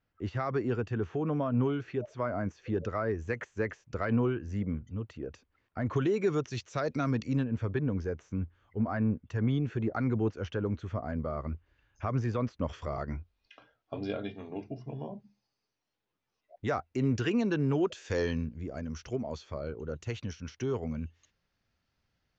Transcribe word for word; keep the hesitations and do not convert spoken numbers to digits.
Ich habe Ihre Telefonnummer null vier zwei eins vier drei sechs sechs drei null sieben notiert. Ein Kollege wird sich zeitnah mit Ihnen in Verbindung setzen, um einen Termin für die Angebotserstellung zu vereinbaren. Haben Sie sonst noch Fragen? Haben Sie eigentlich eine Notrufnummer? Ja, in dringenden Notfällen wie einem Stromausfall oder technischen Störungen